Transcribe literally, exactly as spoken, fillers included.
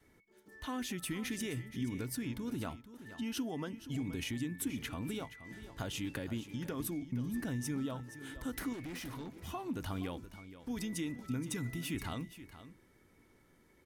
它是全世界用的最多的药，也是我们用的时间最长的药。它是改变胰岛素敏感性的药，它特别适合胖的糖友，不仅仅能降低血糖，